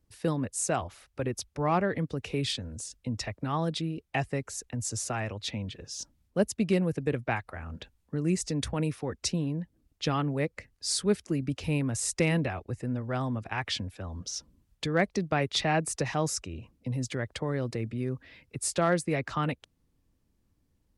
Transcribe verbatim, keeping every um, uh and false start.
film itself, but its broader implications in technology, ethics, and societal changes. Let's begin with a bit of background. Released in twenty fourteen, John Wick swiftly became a standout within the realm of action films. Directed by Chad Stahelski in his directorial debut, it stars the iconic